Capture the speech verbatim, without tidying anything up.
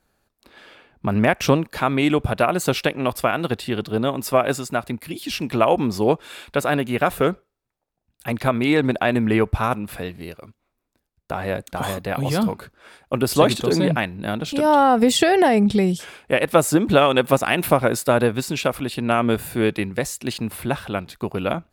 Man merkt schon, Camelopardalis, da stecken noch zwei andere Tiere drin. Und zwar ist es nach dem griechischen Glauben so, dass eine Giraffe ein Kamel mit einem Leopardenfell wäre. Daher, daher Och, der oh Ausdruck. Ja. Und es leuchtet irgendwie Sinn. ein. Ja, das stimmt. Ja, wie schön eigentlich. Ja, etwas simpler und etwas einfacher ist da der wissenschaftliche Name für den westlichen Flachlandgorilla.